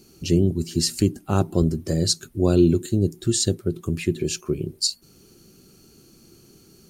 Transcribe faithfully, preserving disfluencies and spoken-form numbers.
Jing with his feet up on the desk while looking at two separate computer screens.